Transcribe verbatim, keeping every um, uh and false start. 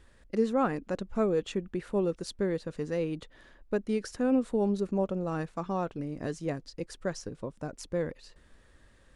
It is right that a poet should be full of the spirit of his age, but the external forms of modern life are hardly, as yet, expressive of that spirit.